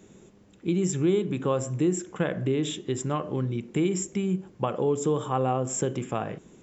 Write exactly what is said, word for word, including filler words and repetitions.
It is great because this crab dish is not only tasty but also halal certified.